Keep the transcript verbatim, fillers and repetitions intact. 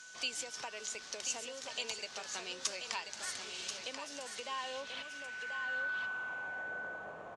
Noticias para el sector salud en el departamento de Caldas. Hemos logrado, hemos logrado